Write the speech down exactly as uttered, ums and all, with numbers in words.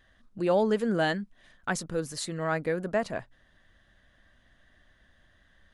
We all live and learn. I suppose the sooner I go, the better.